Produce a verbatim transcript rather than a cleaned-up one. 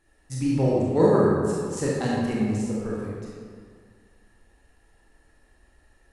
"Be bold words," said Antinous the Perfect.